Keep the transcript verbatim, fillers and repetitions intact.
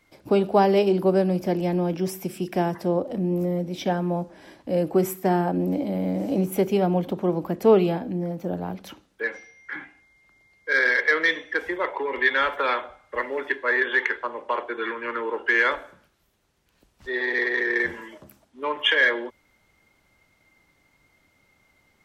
con il quale il governo italiano ha giustificato mh, diciamo, eh, questa mh, iniziativa molto provocatoria, mh, tra l'altro. Sì. Eh, è un'iniziativa coordinata tra molti paesi che fanno parte dell'Unione Europea e non c'è un